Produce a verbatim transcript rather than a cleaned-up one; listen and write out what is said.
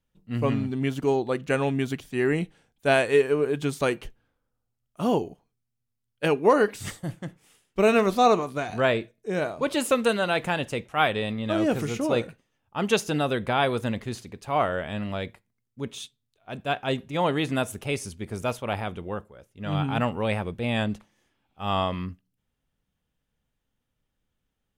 mm-hmm. from the musical, like general music theory, that it, it, it just like, oh, it works. But I never thought about that. Right. Yeah. Which is something that I kind of take pride in, you know, because oh, yeah, for it's sure. like, I'm just another guy with an acoustic guitar, and like, which I, that, I, the only reason that's the case is because that's what I have to work with. You know, mm-hmm. I, I don't really have a band. Um,